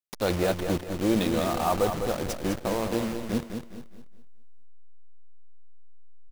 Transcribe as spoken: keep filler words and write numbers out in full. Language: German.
Gertrud Gröninger arbeitete als Bildhauerin